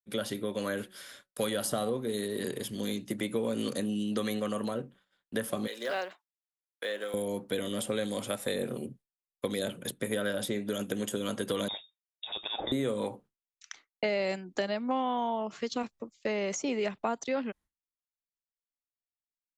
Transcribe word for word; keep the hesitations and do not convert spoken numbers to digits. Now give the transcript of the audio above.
clásico comer pollo asado, que es muy típico en, en un domingo normal de familia, claro. pero, pero no solemos hacer comidas especiales así durante mucho, durante todo el año. ¿Sí? O... Eh, tenemos fechas, fe- sí, días patrios,